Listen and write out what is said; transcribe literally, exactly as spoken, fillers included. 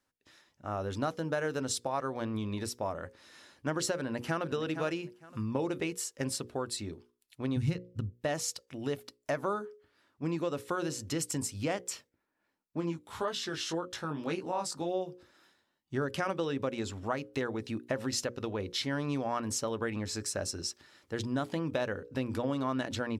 Uh, there's nothing better than a spotter when you need a spotter. Number seven, an accountability buddy motivates and supports you. When you hit the best lift ever, when you go the furthest distance yet, when you crush your short-term weight loss goal, your accountability buddy is right there with you every step of the way, cheering you on and celebrating your successes. There's nothing better than going on that journey